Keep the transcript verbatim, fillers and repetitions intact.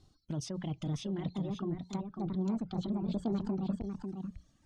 Però el seu caràcter, el seu caràcter, com determinades actuacions de difícil marxa enrere.